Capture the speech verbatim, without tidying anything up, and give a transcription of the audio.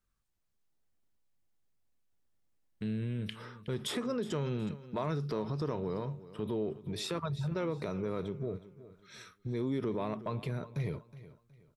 음, 아니, 최근에 좀 많아졌다고 하더라고요. 저도 근데 시작한 지 한 달밖에 안 돼가지고, 근데 의외로 많, 많긴 하- 해요.